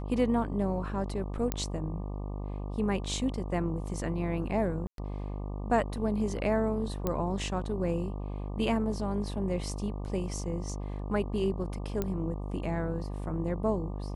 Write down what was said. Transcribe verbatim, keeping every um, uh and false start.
He did not know how to approach them. He might shoot at them with his unerring arrows, but when his arrows were all shot away, the Amazons from their steep places might be able to kill him with the arrows from their bows.